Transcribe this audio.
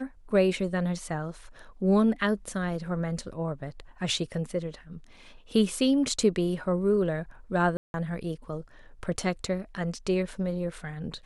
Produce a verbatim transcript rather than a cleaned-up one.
greater than herself, one outside her mental orbit, as she considered him. He seemed to be her ruler rather than her equal, protector and dear familiar friend.